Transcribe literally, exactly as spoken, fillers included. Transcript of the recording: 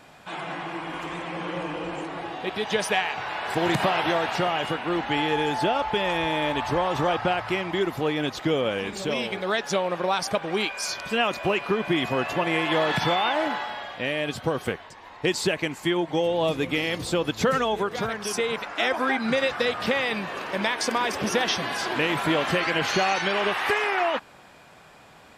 It did just that. forty-five yard try for Grupe. It is up, and it draws right back in beautifully, and it's good. So, league in the red zone over the last couple weeks. So now it's Blake Grupe for a twenty-eight yard try, and it's perfect. His second field goal of the game. So the turnover turned to save every minute they can and maximize possessions. Mayfield taking a shot middle to field.